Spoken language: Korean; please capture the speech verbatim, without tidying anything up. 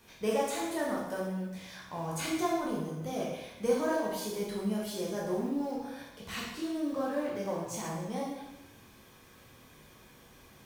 내가 찬조한 어떤 어, 찬장물이 있는데 내 허락 없이, 내 동의 없이 얘가 너무 이렇게 바뀌는 거를 내가 원치 않으면